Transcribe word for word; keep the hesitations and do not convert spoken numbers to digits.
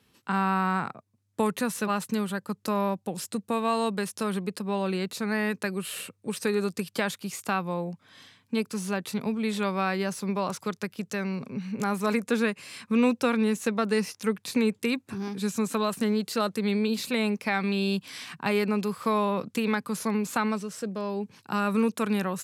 A počase vlastne už ako to postupovalo, bez toho, že by to bolo liečené, tak už, už to ide do tých ťažkých stavov. Niekto sa začne ubližovať, ja som bola skôr taký ten, nazvali to, že vnútorne sebadestrukčný typ, mm. že som sa vlastne ničila tými myšlienkami a jednoducho tým, ako som sama so sebou vnútorne roz,